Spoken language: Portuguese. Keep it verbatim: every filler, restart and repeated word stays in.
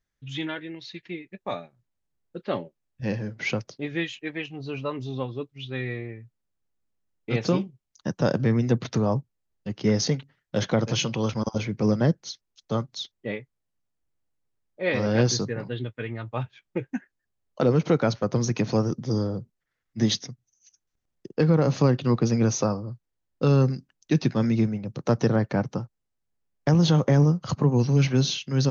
buzinar e não sei o quê. Epá, então, É, é chato. em vez, em vez de nos ajudarmos uns aos outros, é, é Então, assim? é, tá, bem-vindo a Portugal. Aqui é assim. As cartas É, são todas mandadas vir pela net. Portanto, é, é, a ela é carta de essa, pá. cidadãs na farinha abaixo. Olha, mas por acaso, pá, estamos aqui a falar de, de- disto. Agora, a falar aqui numa coisa engraçada. Hum, eu tive uma amiga minha, para estar a tirar a carta. Ela já, ela reprovou duas vezes no exame